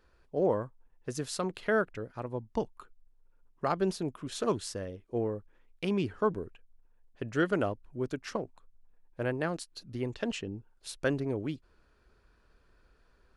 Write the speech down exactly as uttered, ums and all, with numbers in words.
or as if some character out of a book, Robinson Crusoe, say, or Amy Herbert, had driven up with a trunk and announced the intention of spending a week.